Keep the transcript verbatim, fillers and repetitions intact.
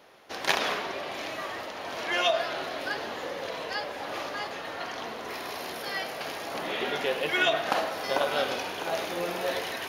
Look at it.